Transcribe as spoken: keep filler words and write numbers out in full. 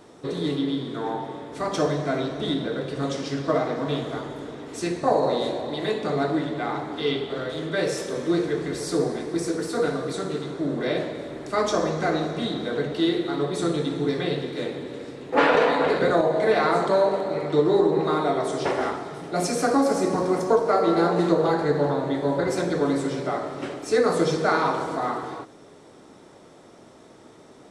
bottiglie di vino faccio aumentare il P I L perché faccio circolare moneta. Se poi mi metto alla guida e eh, investo due o tre persone, queste persone hanno bisogno di cure, faccio aumentare il P I L perché hanno bisogno di cure mediche. Ovviamente però ho creato un dolore, un male alla società. La stessa cosa si può trasportare in ambito macroeconomico, per esempio con le società. Se una società alfa